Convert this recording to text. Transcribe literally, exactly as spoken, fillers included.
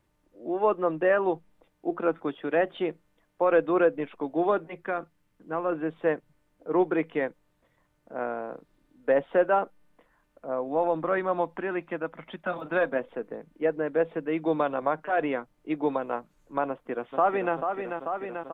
U uvodnom delu ukratko ću reći, pored uredničkog uvodnika nalaze se rubrike e, beseda. E, u ovom broju imamo prilike da pročitamo dve besede. Jedna je beseda igumana Makarija, igumana manastira Savina, Savina, Savina,